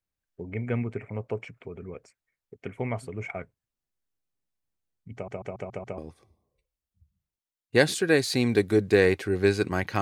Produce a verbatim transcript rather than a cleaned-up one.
وتجيب جنبه تليفونات تاتش بتوع دلوقتي، التليفون ما يحصلوش حاجه. انت Yesterday seemed a good day to revisit my